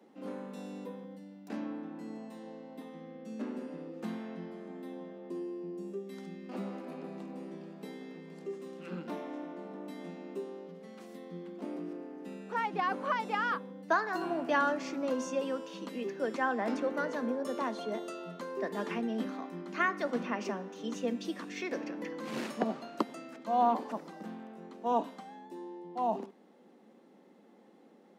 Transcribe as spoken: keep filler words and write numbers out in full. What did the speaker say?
快点，快点！房梁的目标是那些有体育特招、篮球方向名额的大学。等到开年以后，他就会踏上提前批考试的征程。哦哦哦哦！